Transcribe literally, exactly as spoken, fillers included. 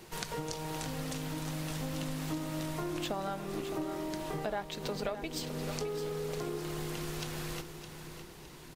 Čo nám radšej to zrobiť?